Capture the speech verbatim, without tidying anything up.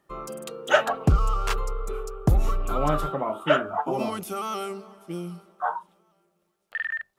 I want to talk about food. One more time. Yeah.